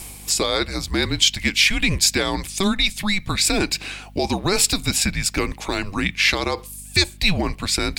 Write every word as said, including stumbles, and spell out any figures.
side has managed to get shootings down thirty-three percent, while the rest of the city's gun crime rate shot up fifty-one percent